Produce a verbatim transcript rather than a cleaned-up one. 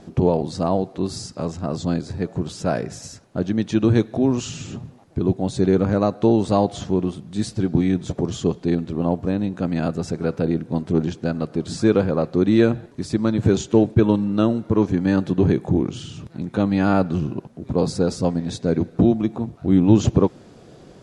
aos autos as razões recursais. Admitido o recurso pelo conselheiro relator, os autos foram distribuídos por sorteio no Tribunal Pleno e encaminhados à Secretaria de Controle Externo da Terceira Relatoria, que se manifestou pelo não provimento do recurso. Encaminhado o processo ao Ministério Público, o ilustre